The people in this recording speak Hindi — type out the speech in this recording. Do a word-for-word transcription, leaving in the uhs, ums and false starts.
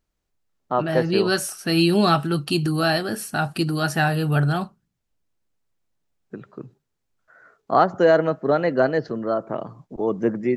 आप मैं कैसे भी हो? बस सही हूँ। आप लोग की दुआ है, बस आपकी दुआ से आगे बढ़ रहा हूँ। बिल्कुल। आज तो यार मैं पुराने गाने सुन रहा था। वो जगजीत